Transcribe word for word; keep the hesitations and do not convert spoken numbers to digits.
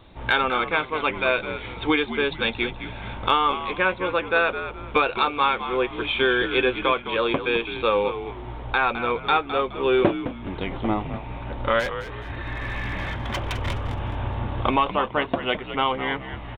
I don't know, it kind of smells like that. Swedish Fish, thank you. Um, it kind of smells like that, but I'm not really for sure. It is called jellyfish, so I have no, I have no clue. Take a smell. Alright. I'm gonna start pressing so I can smell here.